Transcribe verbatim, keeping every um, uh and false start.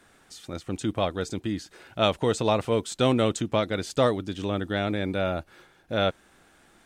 That's from Tupac. Rest in peace. Uh, of course, a lot of folks don't know Tupac got his start with Digital Underground, and uh, uh,